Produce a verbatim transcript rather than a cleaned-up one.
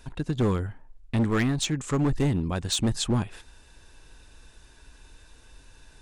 knocked at the door, and were answered from within by the smith's wife.